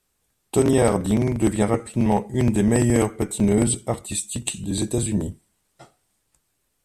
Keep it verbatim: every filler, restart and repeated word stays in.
Tonya Harding devient rapidement une des meilleures patineuses artistiques des États-Unis.